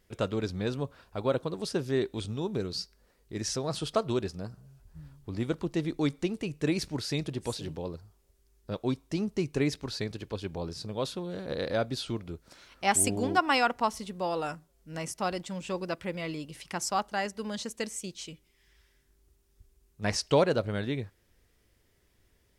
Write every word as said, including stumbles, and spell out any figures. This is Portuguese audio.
Libertadores mesmo. Agora, quando você vê os números, eles são assustadores, né? O Liverpool teve oitenta e três por cento de posse Sim. de bola. oitenta e três por cento de posse de bola. Esse negócio é, é absurdo. É a o... segunda maior posse de bola na história de um jogo da Premier League. Fica só atrás do Manchester City. Na história da Premier League?